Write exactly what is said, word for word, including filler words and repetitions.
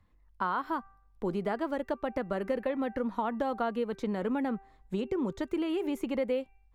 ஆஹா, புதிதாக வறுக்கப்பட்ட பர்கர்கள் மற்றும் hot dog ஆகியவற்றின் நறுமணம் வீட்டு முற்றத்திலேயே வீசுகிறதே.